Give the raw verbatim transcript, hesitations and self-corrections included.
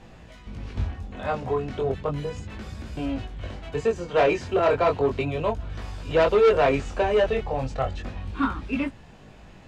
I am going to open this. Hmm. This is rice flour का coating, you know. या तो ये rice का है या तो ये cornstarch का है. हाँ, it is